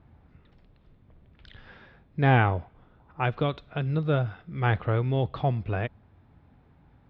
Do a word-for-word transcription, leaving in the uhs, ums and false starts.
Now I've got another macro, more complex.